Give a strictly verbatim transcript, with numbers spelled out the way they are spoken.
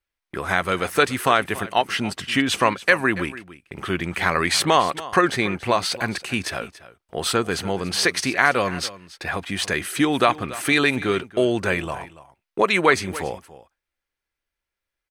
You'll have over thirty-five different options to choose from every week, including Calorie Smart, Protein Plus, and Keto. Also, there's more than sixty add-ons to help you stay fueled up and feeling good all day long. What are you waiting for?